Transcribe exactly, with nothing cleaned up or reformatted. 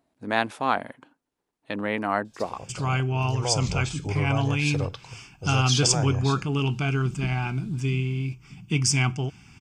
The man fired, and Reynard dropped. Drywall or some type of paneling. Um, this would work a little better than the example